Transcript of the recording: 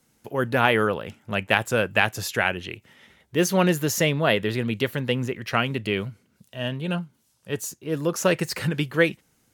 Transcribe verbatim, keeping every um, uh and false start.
or die early. Like that's a that's a strategy. This one is the same way. There's going to be different things that you're trying to do, and you know, it's it looks like it's going to be great.